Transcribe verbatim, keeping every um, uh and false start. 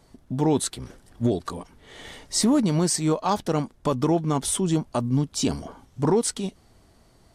Бродским, Волкова. Сегодня мы с ее автором подробно обсудим одну тему. Бродский